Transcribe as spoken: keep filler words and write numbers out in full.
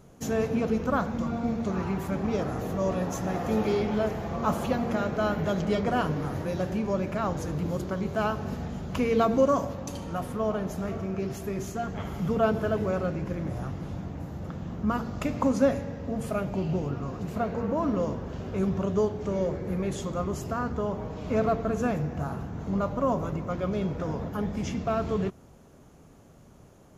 Il ritratto appunto dell'infermiera Florence Nightingale affiancata dal diagramma relativo alle cause di mortalità che elaborò la Florence Nightingale stessa durante la guerra di Crimea. Ma che cos'è un francobollo? Il francobollo è un prodotto emesso dallo Stato e rappresenta una prova di pagamento anticipato del